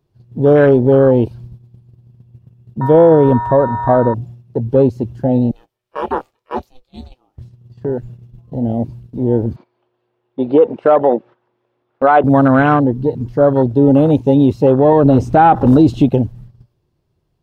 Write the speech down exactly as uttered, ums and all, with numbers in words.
very, very, very important part of the basic training. Sure, you know, you're you get in trouble riding one around or get in trouble doing anything. You say, well, when they stop, at least you can